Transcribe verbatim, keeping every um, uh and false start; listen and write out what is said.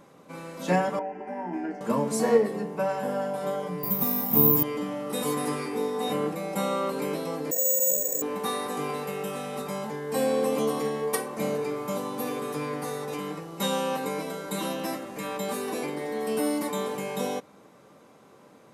Shine on the one that's gonna say goodbye.